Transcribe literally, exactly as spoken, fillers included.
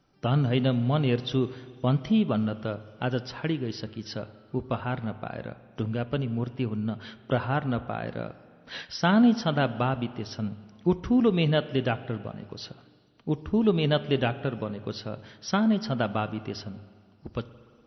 धन होइन मन हेर्छु भन्थे भन्न त आज छाडी गइसकिछ उपहार नपाएर, ढुङ्गा पनि मूर्ति हुन्न प्रहार नपाएर। सानै छँदा बा बितेछन्, ऊ ठूलो मेहनतले डाक्टर बनेको छ, ऊ ठूलो मेहनतले डाक्टर बनेको छ। सानै छँदा बा बितेछन्,